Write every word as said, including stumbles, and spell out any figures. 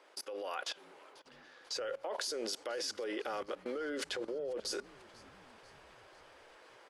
the light. So Oxen's basically um, moved towards